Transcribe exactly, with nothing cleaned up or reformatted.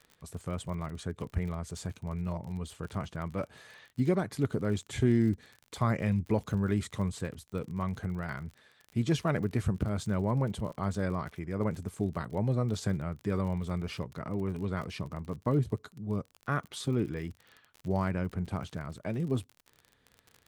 the first one, like we said, got penalised, the second one not, and was for a touchdown. But you go back to look at those two tight end block and release concepts that Monken ran. He just ran it with different personnel. One went to Isaiah Likely, the other went to the fullback. One was under centre, the other one was under shotgun, was, was out the shotgun. But both were, were absolutely wide open touchdowns. And it was